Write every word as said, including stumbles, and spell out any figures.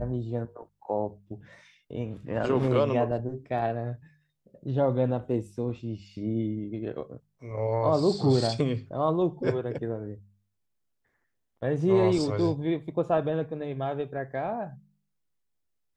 Tá mijando no copo, em- a Jogando no. mijada do cara, jogando a pessoa, xixi. É uma Nossa, loucura. sim. É uma loucura aquilo ali. Mas e aí, Nossa, tu mas. vi- ficou sabendo que o Neymar veio pra cá?